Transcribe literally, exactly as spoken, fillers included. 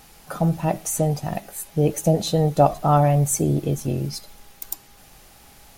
Compact syntax, the extension .rnc is used.